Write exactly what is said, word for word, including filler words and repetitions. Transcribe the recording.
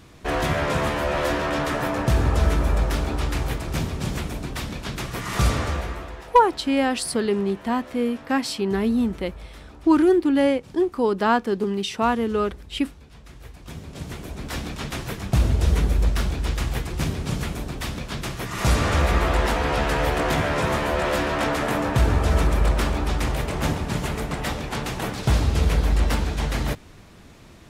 Cu aceeași solemnitate ca și înainte, urându-le încă o dată domnișoarelor și